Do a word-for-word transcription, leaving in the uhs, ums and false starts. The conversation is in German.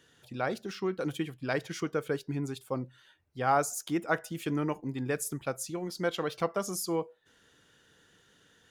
die leichte Schulter, natürlich auf die leichte Schulter vielleicht in Hinsicht von, ja, es geht aktiv hier nur noch um den letzten Platzierungsmatch, aber ich glaube, das ist so